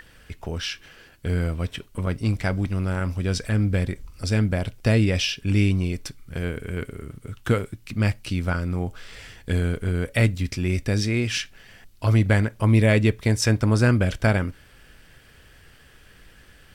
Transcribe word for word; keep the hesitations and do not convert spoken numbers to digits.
vagy, vagy inkább úgy mondanám, hogy az ember, az ember teljes lényét ö, ö, megkívánó ö, ö, együttlétezés, amiben, amire egyébként szerintem az ember terem.